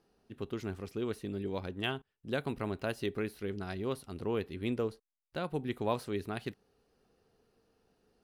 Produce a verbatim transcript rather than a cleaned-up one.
і потужних вразливостей нульового дня для компрометації пристроїв на iOS, Android і Windows та опублікував свої знахідки